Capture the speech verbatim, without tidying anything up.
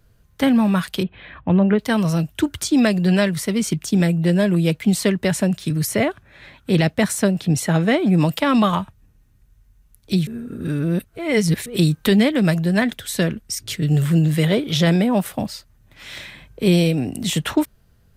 tellement marqué. En Angleterre, dans un tout petit McDonald's, vous savez, ces petits McDonald's où il n'y a qu'une seule personne qui vous sert, et la personne qui me servait, il lui manquait un bras. Et, euh, et il tenait le McDonald's tout seul, ce que vous ne verrez jamais en France. Et je trouve